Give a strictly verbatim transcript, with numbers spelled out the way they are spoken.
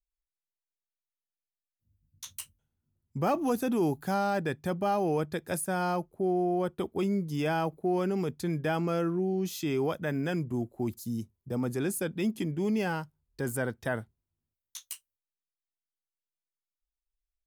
Babu wata doka da ta ba wa wata ƙasa ko wata ƙungiya ko wani mutum damar rushe waɗannan dokoki da Majalisar Ɗinkin Duniya ta zartar.